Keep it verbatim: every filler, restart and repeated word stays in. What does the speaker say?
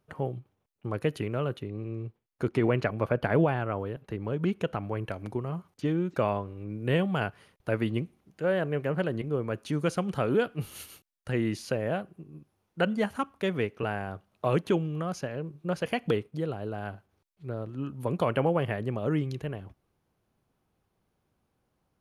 hôn. Mà cái chuyện đó là chuyện cực kỳ quan trọng và phải trải qua rồi á, thì mới biết cái tầm quan trọng của nó. Chứ còn nếu mà tại vì những tới anh em cảm thấy là những người mà chưa có sống thử á, thì sẽ đánh giá thấp cái việc là ở chung nó sẽ nó sẽ khác biệt với lại là ờ, vẫn còn trong mối quan hệ nhưng mà ở riêng như thế nào.